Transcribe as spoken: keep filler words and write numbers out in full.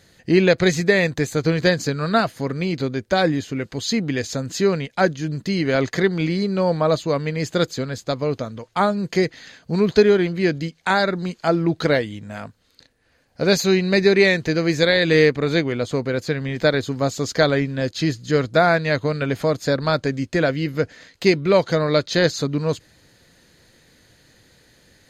Il presidente statunitense non ha fornito dettagli sulle possibili sanzioni aggiuntive al Cremlino, ma la sua amministrazione sta valutando anche un ulteriore invio di armi all'Ucraina. Adesso in Medio Oriente, dove Israele prosegue la sua operazione militare su vasta scala in Cisgiordania con le forze armate di Tel Aviv che bloccano l'accesso ad uno